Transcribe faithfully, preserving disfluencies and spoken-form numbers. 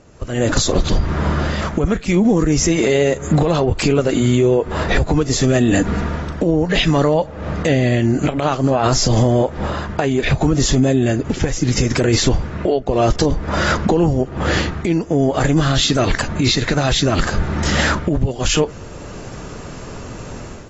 badan inay ka socoto waa markii ugu horeysay ee golaha wakiilada iyo xukuumadda Soomaaliland uu dhexmaro een dhaqdhaqaaq noocaas ah ay xukuumadda Soomaaliland u facilitate garayso oo ogolaato goluhu in uu arrimaha shidaalka iyo shirkadaha shidaalka uu booqasho